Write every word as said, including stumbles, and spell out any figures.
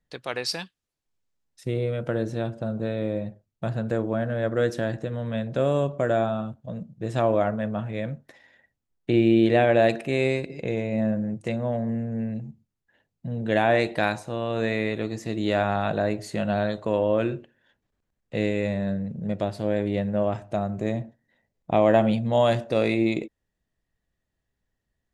¿Te parece? Sí, me parece bastante, bastante bueno. Voy a aprovechar este momento para um, desahogarme más bien. Y la verdad que eh, tengo un, un grave caso de lo que sería la adicción al alcohol. Eh, me paso bebiendo bastante. Ahora mismo estoy